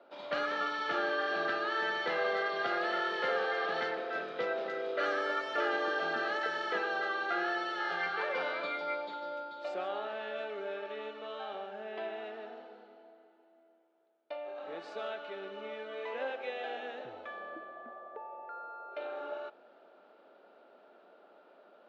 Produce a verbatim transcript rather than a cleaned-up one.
Siren in my head, yes, I can hear it again.